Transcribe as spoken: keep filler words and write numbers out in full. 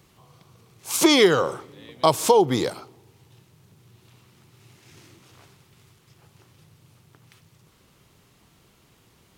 Fear, Amen. A phobia.